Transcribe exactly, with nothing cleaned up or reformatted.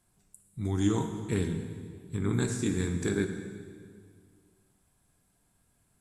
Murió el en un accidente de